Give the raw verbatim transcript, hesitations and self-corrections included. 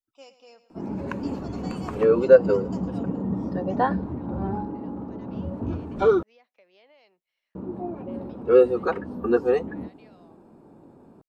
que, que pues, mínimo no me digas que 여기다 세워요. 저기다? 응. 여기다 세울까? 건너편에?